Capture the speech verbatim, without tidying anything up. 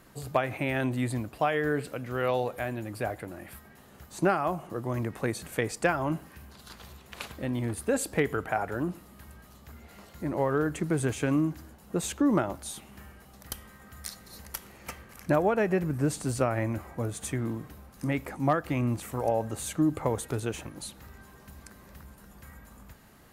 by hand using the pliers, a drill, and an X-Acto knife. So now we're going to place it face down and use this paper pattern in order to position the screw mounts. Now what I did with this design was to make markings for all the screw post positions.